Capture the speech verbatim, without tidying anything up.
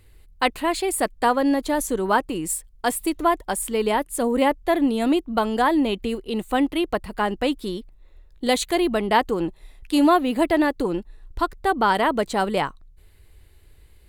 अठराशे सत्तावन्नच्या सुरुवातीस अस्तित्वात असलेल्या चौऱ्याहत्तर नियमित बंगाल नेटिव्ह इन्फंट्री पथकांपैकी लष्करी बंडातून किंवा विघटनातून फक्त बारा बचावल्या.